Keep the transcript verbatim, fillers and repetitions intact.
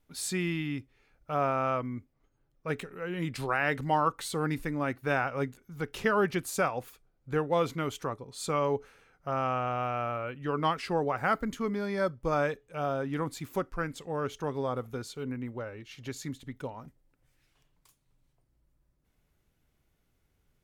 see um, like any drag marks or anything like that. Like the carriage itself, there was no struggle. So uh, you're not sure what happened to Amelia, but uh, you don't see footprints or a struggle out of this in any way. She just seems to be gone.